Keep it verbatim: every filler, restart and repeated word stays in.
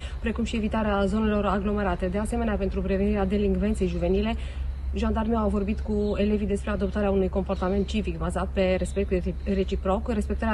precum și evitarea zonelor aglomerate. De asemenea, pentru prevenirea delinvenței juvenile, jandarmii au vorbit cu elevii despre adoptarea unui comportament civic bazat pe respect reciproc, respectarea